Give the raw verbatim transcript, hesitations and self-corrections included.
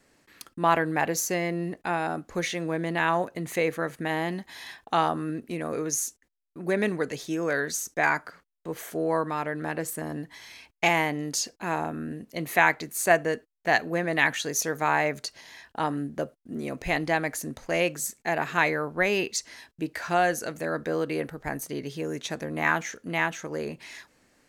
modern medicine, uh, pushing women out in favor of men. Um, you know, it was women were the healers back before modern medicine. And um, in fact, it's said that that women actually survived um, the you know pandemics and plagues at a higher rate because of their ability and propensity to heal each other natu- naturally.